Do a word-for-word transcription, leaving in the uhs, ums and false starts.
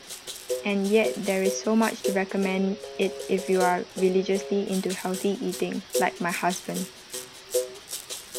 and yet there is so much to recommend it if you are religiously into healthy eating, like my husband.